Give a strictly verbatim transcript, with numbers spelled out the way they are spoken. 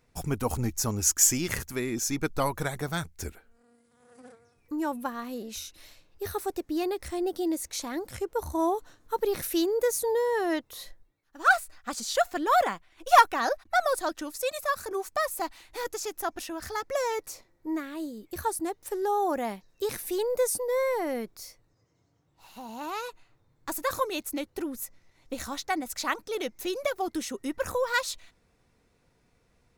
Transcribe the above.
Mach mir doch nicht so ein Gesicht wie sieben Tage Regenwetter. Ja, weisst, ich habe von der Bienenkönigin ein Geschenk bekommen, aber ich finde es nicht. Was? Hast du es schon verloren? Ja, gell? Man muss halt schon auf seine Sachen aufpassen. Das ist jetzt aber schon ein bisschen blöd. Nein, ich habe es nicht verloren. Ich finde es nicht. Hä? Also da komme ich jetzt nicht raus. Wie kannst du denn ein Geschenk nicht finden, das du schon bekommen hast?